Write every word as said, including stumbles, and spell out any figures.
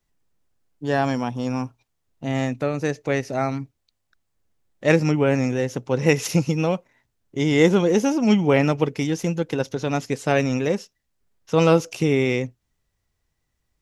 Ya me imagino. Entonces, pues, am, eres muy bueno en inglés, se puede decir, ¿no? Y eso, eso es muy bueno porque yo siento que las personas que saben inglés son los que